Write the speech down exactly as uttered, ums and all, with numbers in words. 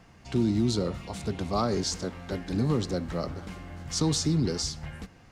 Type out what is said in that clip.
to the user of the device that, that delivers that drug. So seamless.